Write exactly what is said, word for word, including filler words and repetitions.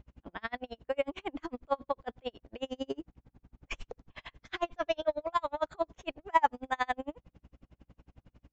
หน้านี้ก็ยังเห็นทำตัวปกติดีใครจะไปรู้หรอกว่าเขาคิดแบบนั้น